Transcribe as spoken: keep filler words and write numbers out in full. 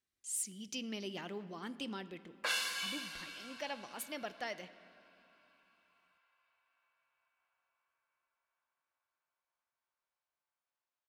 ಸೀಟಿನ ಮೇಲೆ ಯಾರೋ ವಾಂತಿ ಮಾಡಿಬಿಟ್ರು. ಅದು ಭಯಂಕರ ವಾಸನೆ ಬರ್ತಾ ಇದೆ.